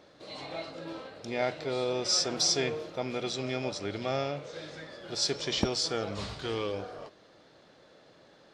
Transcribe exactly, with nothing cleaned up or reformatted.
Nějak jsem si tam nerozuměl moc lidma. Prostě přišel jsem k